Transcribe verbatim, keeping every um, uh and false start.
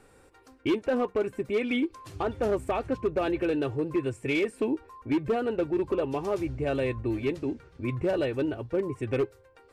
ಇಂತಹ ಪರಿಸ್ಥಿತಿಯಲ್ಲಿ ಅಂತಹ ಸಾಕಷ್ಟು ದಾನಿಗಳನ್ನು ಹೊಂದಿದ ಶ್ರೇಯಸ್ಸು ವಿದ್ಯಾನಂದ ಗುರುಕುಲ ಮಹಾವಿದ್ಯಾಲಯದ್ದು ಎಂದು ವಿದ್ಯಾಲಯವನ್ನ ಬಣ್ಣಿಸಿದರು.